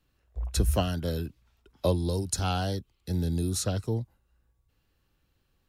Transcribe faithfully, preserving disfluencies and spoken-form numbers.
to find a a low tide in the news cycle.